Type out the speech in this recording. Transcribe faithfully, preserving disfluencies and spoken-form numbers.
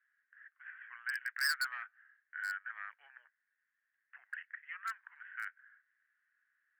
queste sunt le, le preia de la, de la omul public. Eu n-am cum să